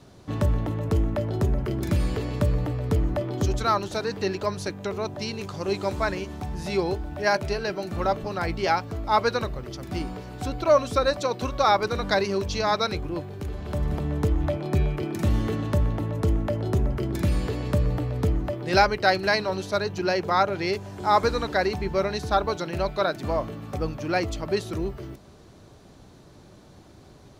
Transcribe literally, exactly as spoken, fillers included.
सूचना अनुसार telecom sector तीन घरोई कंपानी जियो, एयरटेल और वोडाफोन आइडिया आवेदन करिसेंती। सूत्र अनुसार चतुर्थ आवेदनकारी हेउची अदानी ग्रुप। नीलामी टाइमलाइन अनुसार जुलाई बारह रे आवेदनकारी विवरणी सार्वजनीन करा जिवो एवं जुलाई छब्बीस रु